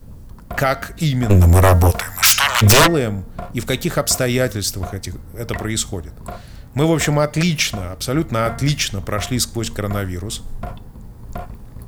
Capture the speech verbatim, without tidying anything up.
как именно мы работаем, что мы делаем и в каких обстоятельствах эти, это происходит. Мы, в общем, отлично, абсолютно отлично прошли сквозь коронавирус.